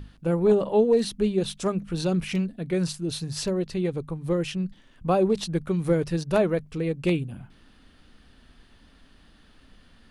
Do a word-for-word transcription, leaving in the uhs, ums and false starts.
There will always be a strong presumption against the sincerity of a conversion by which the convert is directly a gainer.